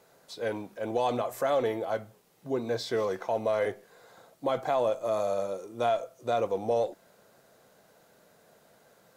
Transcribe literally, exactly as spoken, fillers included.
And, and while I'm not frowning, I wouldn't necessarily call my, my palate uh, that, that of a malt.